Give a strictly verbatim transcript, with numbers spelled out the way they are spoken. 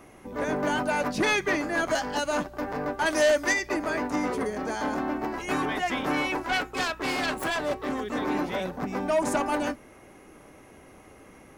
Them brother achieving never ever, and they made the mighty trader. You take tea from Gabby and sell it to the G L P. No, someone.